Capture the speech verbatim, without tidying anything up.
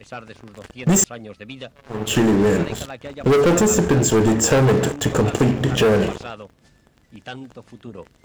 A pesar de sus doscientos años de vida, truly wins. The participants were determined to complete the journey. Y tanto futuro